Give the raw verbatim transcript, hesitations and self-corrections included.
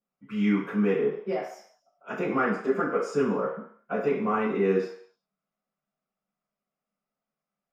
you committed. Yes. I think mine's different but similar. I think mine is